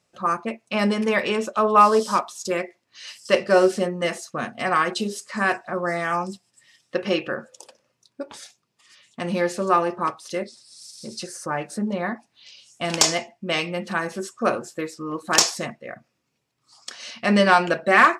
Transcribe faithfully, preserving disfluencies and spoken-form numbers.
pocket. And then there is a lollipop stick that goes in this one. And I just cut around the paper. Oops. And here's the lollipop stick. It just slides in there. And then it magnetizes closed. There's a little five cent there. And then on the back